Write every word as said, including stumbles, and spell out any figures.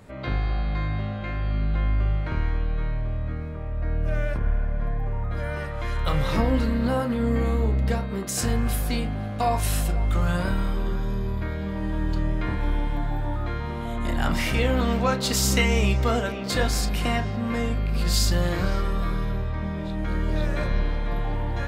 I'm holding on your rope, got me ten feet off the ground, and I'm hearing what you say, but I just can't make a sound.